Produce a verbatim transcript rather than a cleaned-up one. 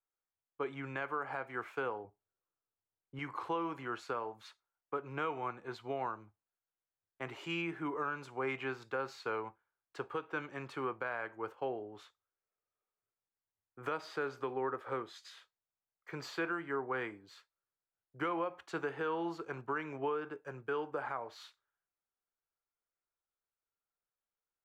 but you never have your fill. You clothe yourselves, but no one is warm. And he who earns wages does so to put them into a bag with holes. Thus says the Lord of hosts, consider your ways. Go up to the hills and bring wood and build the house.